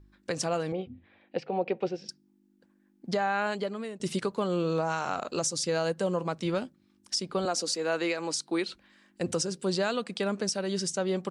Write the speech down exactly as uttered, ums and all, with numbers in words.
pensara de mí. Es como que pues es, ya, ya no me identifico con la, la sociedad heteronormativa, sí con la sociedad, digamos, queer. Entonces, pues ya lo que quieran pensar ellos está bien,